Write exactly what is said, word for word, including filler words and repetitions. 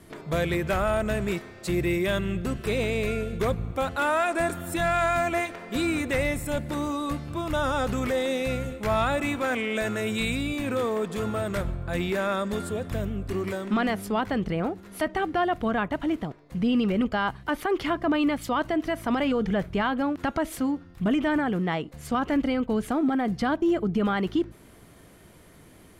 బలిదానమిచ్చిరి అందుకే గొప్ప ఆదర్శాలే ఈ దేశపు పునాదులే వారి వల్లన ఈ రోజు మనం అయ్యాము స్వతంత్రులం. మన స్వాతంత్ర్యం శతాబ్దాల పోరాట ఫలితం. దీని వెనుక అసంఖ్యాకమైన స్వాతంత్ర్య సమరయోధుల త్యాగం, తపస్సు, బలిదానాలున్నాయి. స్వాతంత్ర్యం కోసం మన జాతీయ ఉద్యమానికి